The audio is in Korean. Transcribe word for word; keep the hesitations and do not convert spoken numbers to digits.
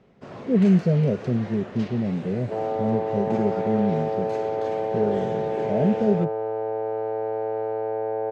또 현상이 어떤지 궁금한데요. 너무 잘 이루어지고 있는지, 또 다음 달부터